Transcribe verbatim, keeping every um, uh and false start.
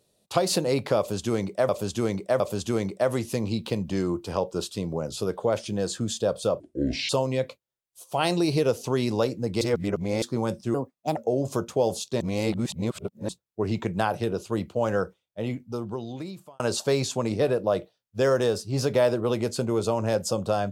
Tyson Acuff is doing is doing is doing everything he can do to help this team win. So the question is, who steps up? Soniak finally hit a three late in the game. Basically went through an zero for twelve stint where he could not hit a three-pointer. And you, the relief on his face when he hit it, like, there it is. He's a guy that really gets into his own head sometimes.